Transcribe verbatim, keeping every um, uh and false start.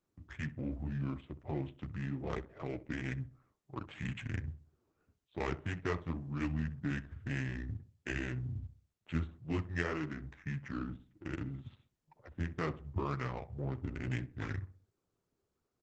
people who you're supposed to be like helping or teaching. So I think that's a really big thing, and just looking at it in teachers is, I think that's burnout more than anything.